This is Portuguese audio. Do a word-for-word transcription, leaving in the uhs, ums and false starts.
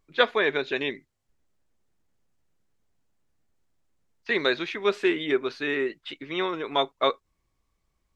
Já foi em evento de anime? Sim, mas os que você ia, você ti- vinha uma.